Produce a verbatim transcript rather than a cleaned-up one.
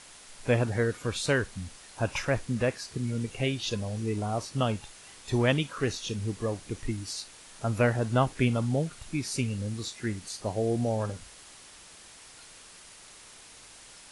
They had heard for certain, had threatened excommunication only last night to any Christian who broke the peace, and there had not been a monk to be seen in the streets the whole morning.